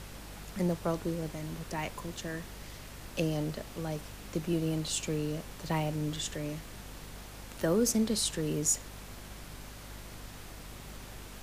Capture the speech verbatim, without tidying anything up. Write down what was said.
in the world we live in with diet culture and like the beauty industry, the diet industry, those industries